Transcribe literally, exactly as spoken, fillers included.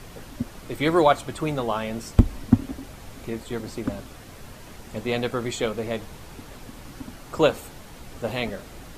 If you ever watched Between the Lions, kids, you ever see that? At the end of every show, they had Cliff, the hanger.